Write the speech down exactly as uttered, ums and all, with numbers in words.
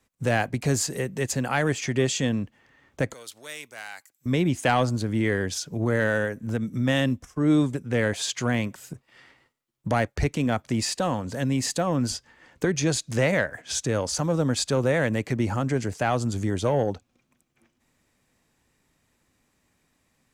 that because it, it's an Irish tradition that goes way back, maybe thousands of years, where the men proved their strength by picking up these stones. And these stones, they're just there still. Some of them are still there, and they could be hundreds or thousands of years old.